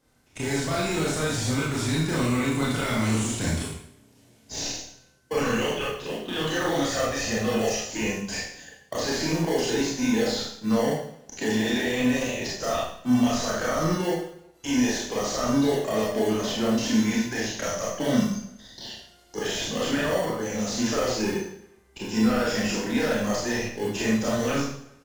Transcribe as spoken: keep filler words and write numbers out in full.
¿Es válido esta decisión del presidente o no le encuentra mayor sustento? Bueno, yo, yo, yo quiero comenzar diciendo lo siguiente. Hace cinco o seis días, ¿no?, que el E L N está masacrando y desplazando a la población civil del Catatumbo. Pues no es menor en las cifras de, que tiene la Defensoría de más de ochenta muertos